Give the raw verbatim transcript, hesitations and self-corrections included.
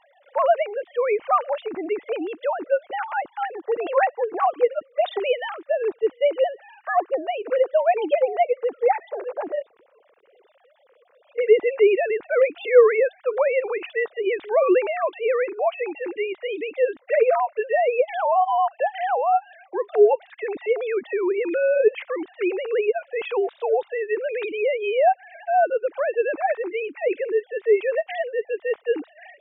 Following the story from Washington, D C, Joseph, now high science in the U S has not yet officially announced that his decision has been made, but it's already getting negative reactions, isn't it? It is indeed, and it's very curious the way in which this is rolling out here in Washington, D C, because day after day, hour after hour, reports continue to emerge from seemingly official sources in the media here uh, that the president has indeed taken this decision, and this assistance